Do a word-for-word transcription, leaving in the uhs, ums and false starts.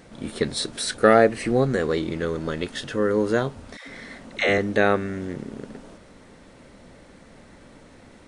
you can subscribe if you want, that way you know when my next tutorial is out. And, um...